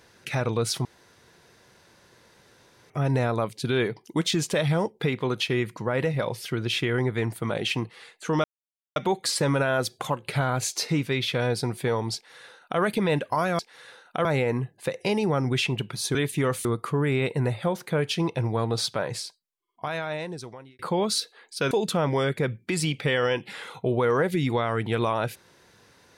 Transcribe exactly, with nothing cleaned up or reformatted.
catalyst for I now love to do, which is to help people achieve greater health through the sharing of information through my books, seminars, podcasts, T V shows and films. I recommend I I N for anyone wishing to pursue if you're a career in the health coaching and wellness space. I I N is a one-year course, so full-time worker, busy parent, or wherever you are in your life,